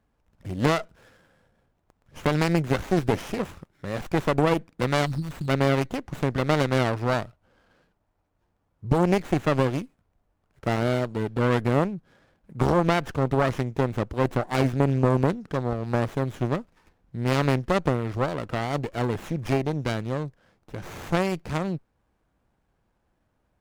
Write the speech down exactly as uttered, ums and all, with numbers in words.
Et là, je fais le même exercice de chiffres, mais est-ce que ça doit être le meilleur joueur sur la meilleure équipe ou simplement le meilleur joueur? Bo Nix est favori, carrière d'Oregon. Gros match contre Washington, ça pourrait être son Heisman moment, comme on mentionne souvent. Mais en même temps, tu as un joueur, le carrière de L S U, Jaden Daniels, qui a cinquante